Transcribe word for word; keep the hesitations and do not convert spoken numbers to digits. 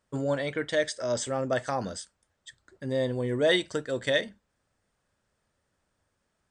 one anchor text uh, surrounded by commas. And then when you're ready, click OK.